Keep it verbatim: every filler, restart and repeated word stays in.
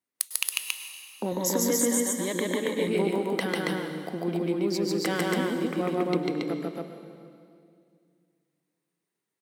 Omusomesa yatugula embogo butaano ku buli bibuuzo bitaano ne twabudde papa.